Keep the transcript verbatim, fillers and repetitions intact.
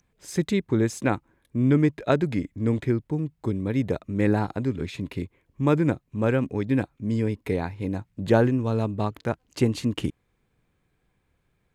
City ꯄꯨꯂꯤꯁꯅ ꯅꯨꯃꯤꯠ ꯑꯗꯨꯒꯤ ꯅꯨꯡꯊꯤꯜ ꯄꯨꯡ ꯀꯨꯟꯃꯔꯤꯗ ꯃꯦꯂꯥ ꯑꯗꯨ ꯂꯣꯏꯁꯤꯟꯈꯤ꯫ ꯃꯗꯨꯅ ꯃꯔꯝ ꯑꯣꯏꯗꯨꯅ ꯃꯤꯑꯣꯏ ꯀꯌꯥ ꯍꯦꯟꯅ ꯖꯂꯤꯌꯥꯟꯋꯥꯂꯥ ꯕꯥꯒꯇ ꯆꯦꯟꯁꯤꯟꯈꯤ꯫